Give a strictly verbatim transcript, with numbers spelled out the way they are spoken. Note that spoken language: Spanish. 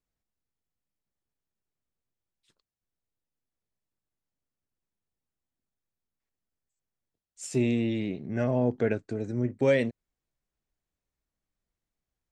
Sí, no, pero tú eres muy buena.